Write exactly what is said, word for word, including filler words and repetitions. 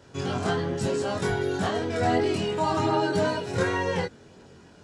The hunt is up and ready for the